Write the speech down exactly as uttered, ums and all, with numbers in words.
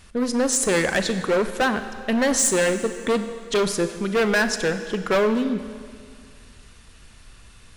It was necessary I should grow fat, and necessary that good Joseph, your master, should grow lean.